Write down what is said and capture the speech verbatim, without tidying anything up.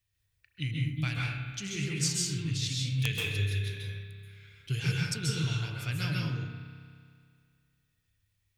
语班，就有点刺你的心。对对对对对对，对啊，这个好烦恼。